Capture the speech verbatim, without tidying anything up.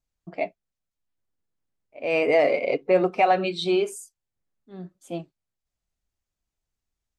quer. É, é, pelo que ela me diz, hum, sim.